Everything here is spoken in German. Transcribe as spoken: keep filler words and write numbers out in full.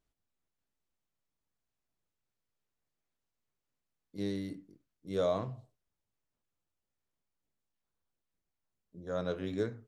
I- Ja, ja, in der Regel.